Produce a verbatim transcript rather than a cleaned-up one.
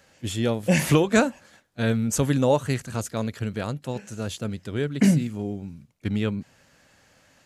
bist hier geflogen. ähm, so viele Nachrichten kann ich gar nicht beantworten. Das war dann mit der Rüebli, wo bei mir